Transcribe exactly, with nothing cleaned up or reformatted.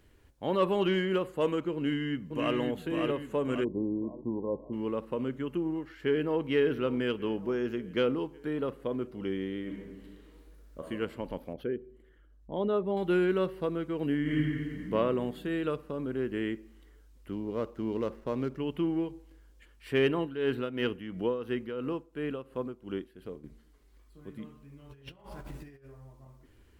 On a vendu la femme cornue, balancé la femme les deux, tour à tour la femme curtour, chez Noguez la merde au bois et galopé la femme poulet. Alors si je chante en français, on a vendu la femme cornue, balancé la femme les deux, tour à tour la femme clôtour, chez Anglaise la mère du bois et galopé la femme poulet. C'est ça, oui. Sur les noms des gens, ça qui était...